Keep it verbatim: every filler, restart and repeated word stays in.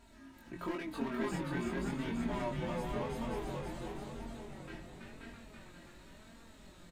According to the recent